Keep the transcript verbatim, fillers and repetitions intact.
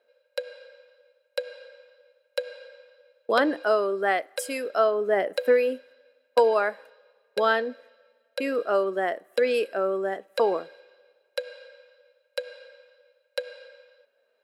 One olet, two olet, three, four. One, two olet, three olet, four.